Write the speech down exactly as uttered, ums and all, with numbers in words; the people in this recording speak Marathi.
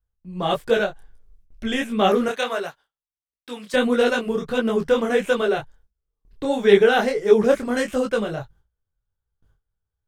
माफ करा. प्लीज मारू नका मला. तुमच्या मुलाला मूर्ख नव्हतं म्हणायचं मला. तो वेगळा आहे एवढंच म्हणायचं होतं मला.